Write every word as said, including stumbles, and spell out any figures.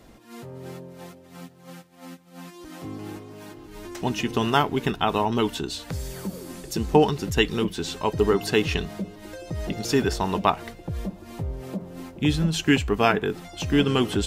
Once you've done that, we can add our motors. It's important to take notice of the rotation. You can see this on the back. Using the screws provided, screw the motors